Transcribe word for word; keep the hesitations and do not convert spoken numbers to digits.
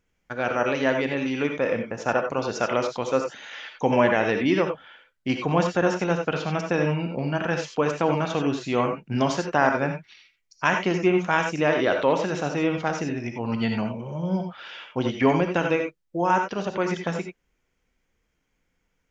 agarrarle ya bien el hilo y empezar a procesar las cosas como era debido. ¿Y cómo esperas que las personas te den un, una respuesta o una solución? No se tarden. Ay, que es bien fácil, y a todos se les hace bien fácil. Y les digo, oye, no, oye, yo me tardé cuatro, se puede decir casi